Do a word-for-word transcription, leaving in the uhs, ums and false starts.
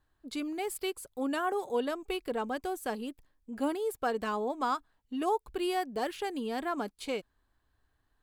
Gymnastics ઉનાળું Olympic રમતો સહિત ઘણી સ્પર્ધાઓમાં લોકપ્રિય દર્શનીય રમત છે.